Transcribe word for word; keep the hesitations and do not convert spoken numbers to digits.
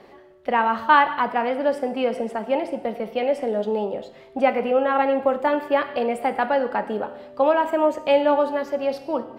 Trabajar a través de los sentidos, sensaciones y percepciones en los niños, ya que tiene una gran importancia en esta etapa educativa. ¿Cómo lo hacemos en Logos Nursery School?